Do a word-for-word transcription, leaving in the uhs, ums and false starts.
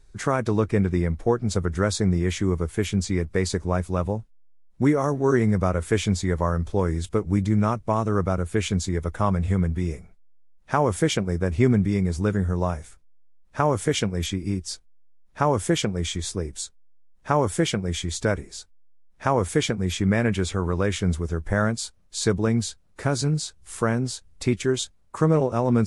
Tried to look into the importance of addressing the issue of efficiency at basic life level? We are worrying about efficiency of our employees, but we do not bother about efficiency of a common human being. How efficiently that human being is living her life. How efficiently she eats. How efficiently she sleeps. How efficiently she studies. How efficiently she manages her relations with her parents, siblings, cousins, friends, teachers, criminal elements